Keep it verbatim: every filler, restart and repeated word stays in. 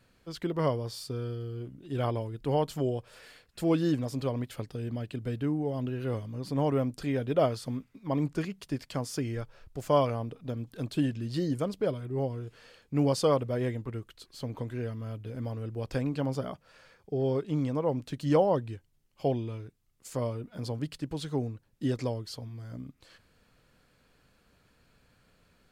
skulle behövas eh, i det här laget. Du har två, två givna centrala mittfältare i Michael Beidou och André Römer. Och sen har du en tredje där som man inte riktigt kan se på förhand den, en tydlig given spelare. Du har Noah Söderberg, egen produkt, som konkurrerar med Emmanuel Boateng kan man säga. Och ingen av dem tycker jag håller för en sån viktig position i ett lag som... Eh,